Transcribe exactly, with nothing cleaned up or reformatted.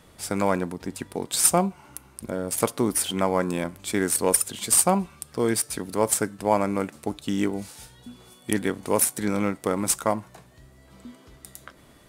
Соревнование будет идти полчаса. Стартует соревнование через двадцать три часа, то есть в двадцать два ноль ноль по Киеву или в двадцать три ноль ноль по МСК.